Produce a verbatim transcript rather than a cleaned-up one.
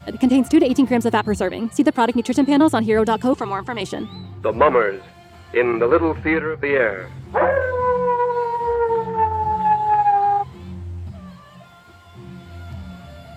It contains two to eighteen grams of fat per serving. See the product nutrition panels on hero dot co for more information. The Mummers in the Little Theater of the Air.